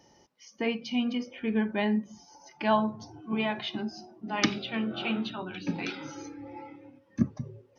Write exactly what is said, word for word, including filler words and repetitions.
State changes trigger Bent-Gelt reactions that in turn change other states.